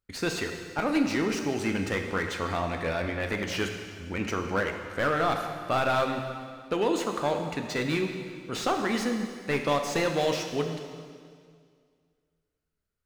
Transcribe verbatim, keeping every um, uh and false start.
It's this here. I don't think Jewish schools even take breaks for Hanukkah. I mean, I think it's just winter break. Fair enough. But, um, the woes for Carlton continue. For some reason, they thought Sam Walsh wouldn't